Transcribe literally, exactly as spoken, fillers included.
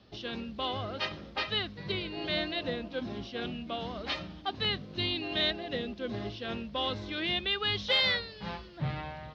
Boys, fifteen minute intermission, boys, a fifteen minute intermission, boys, you hear me wishing.